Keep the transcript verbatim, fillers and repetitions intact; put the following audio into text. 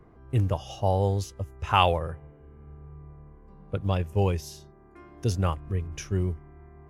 in the halls of power, but my voice does not ring true.